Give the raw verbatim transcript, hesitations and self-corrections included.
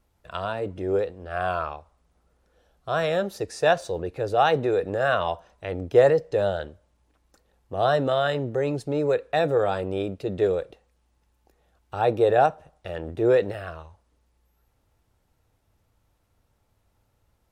I do it now. I am successful because I do it now and get it done. My mind brings me whatever I need to do it. I get up and do it now.